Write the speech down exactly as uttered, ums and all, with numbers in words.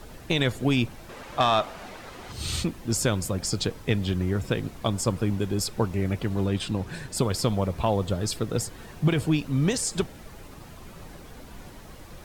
And if we, uh, this sounds like such an engineer thing on something that is organic and relational, so I somewhat apologize for this. But if we misde-